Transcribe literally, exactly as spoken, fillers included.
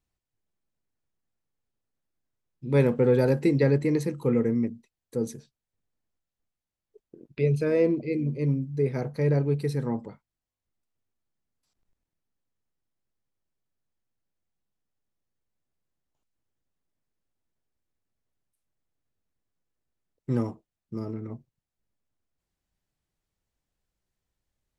Bueno, pero ya le, ti- ya le tienes el color en mente. Entonces, piensa en, en, en dejar caer algo y que se rompa. No, no, no, no.